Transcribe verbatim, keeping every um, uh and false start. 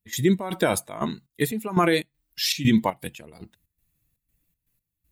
Și din partea asta este inflamare și din partea cealaltă.